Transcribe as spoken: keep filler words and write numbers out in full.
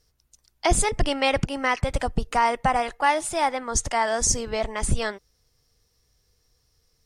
Es el primer primate tropical para el cual se ha demostrado su hibernación.